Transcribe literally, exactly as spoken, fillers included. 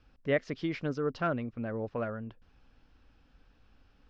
The executioners are returning from their awful errand.